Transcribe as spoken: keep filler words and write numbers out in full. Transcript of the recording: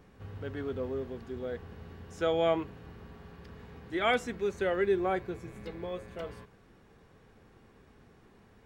maybe with a little bit of delay. So um, the R C booster I really like because it's the most trans